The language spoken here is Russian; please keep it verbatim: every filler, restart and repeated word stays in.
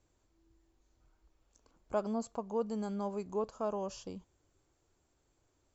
прогноз погоды на новый год хороший